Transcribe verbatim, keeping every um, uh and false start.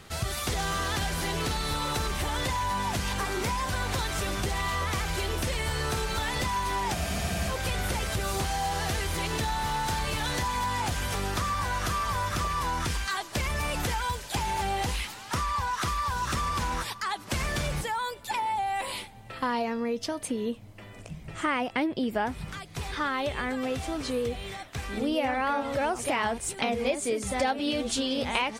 Hi, I'm Rachel T. Hi, I'm Eva. Hi, I'm Rachel G. We are all Girl Scouts, and this is W G X